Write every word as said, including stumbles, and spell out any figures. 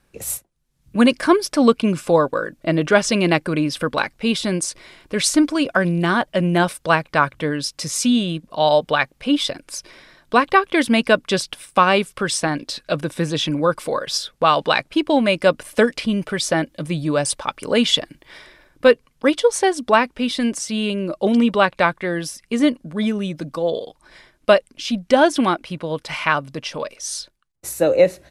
When it comes to looking forward and addressing inequities for Black patients, there simply are not enough Black doctors to see all Black patients. Black doctors make up just five percent of the physician workforce, while Black people make up thirteen percent of the U S population. But Rachel says Black patients seeing only Black doctors isn't really the goal. But she does want people to have the choice. So if